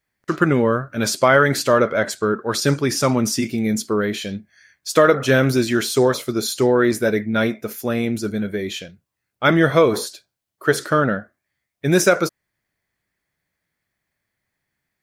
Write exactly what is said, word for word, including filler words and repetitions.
entrepreneur, an aspiring startup expert, or simply someone seeking inspiration, Startup Gems is your source for the stories that ignite the flames of innovation. I'm your host, Chris Kerner. In this episode,